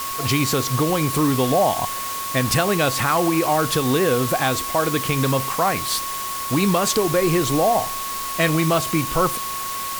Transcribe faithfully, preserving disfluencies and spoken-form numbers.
Jesus going through the law and telling us how we are to live as part of the kingdom of Christ. We must obey his law, and we must be perfect.